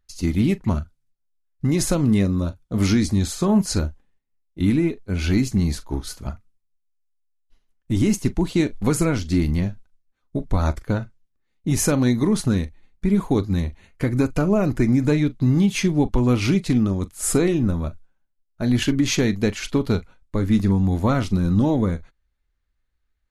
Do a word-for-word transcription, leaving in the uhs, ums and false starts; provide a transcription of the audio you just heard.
ритма? Несомненно, в жизни Солнца или жизни искусства. Есть эпохи возрождения, упадка и самые грустные – переходные, когда таланты не дают ничего положительного, цельного, а лишь обещают дать что-то, по-видимому, важное, новое,